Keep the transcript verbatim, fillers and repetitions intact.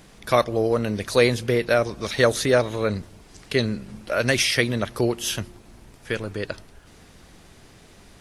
Carlone and the Clens better, they're healthier and getting a nice shine in their coats and fairly better.